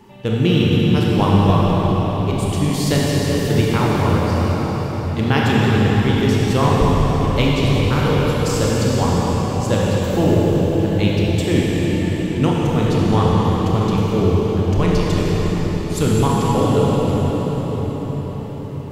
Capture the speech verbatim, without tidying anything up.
The mean has one bug. It's too sensitive for the outliers. Imagine that in the previous example, the ages of adults were seventy-one, seventy-four, and eighty-two, not twenty-one, twenty-four, and twenty-two, so much older.